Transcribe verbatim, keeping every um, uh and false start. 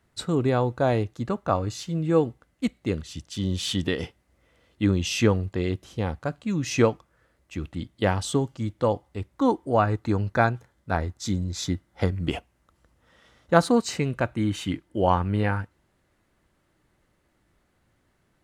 错了解基督教的信仰一定是真实的，因为上帝疼甲救赎就伫耶稣基督的国外中间来真实显明。耶稣称家己是活命，